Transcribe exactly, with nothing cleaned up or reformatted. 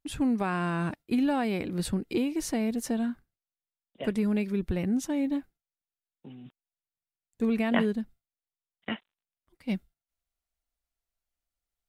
hun var illoyal, hvis hun ikke sagde det til dig? Ja. Fordi hun ikke ville blande sig i det? Mm. Du vil gerne ja. vide det? Ja. Okay.